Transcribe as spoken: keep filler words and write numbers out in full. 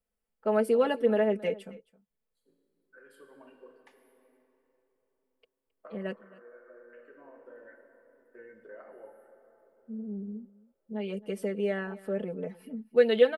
Como es igual, lo primero es el techo. Eso es lo más importante. Claro, El porque ot- es que no te, te entre agua. Mm, No, y es que ese día fue horrible. Bueno, yo no